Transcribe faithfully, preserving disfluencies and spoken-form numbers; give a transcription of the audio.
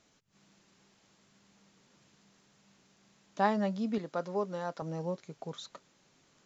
тайна гибели подводной атомной лодки курск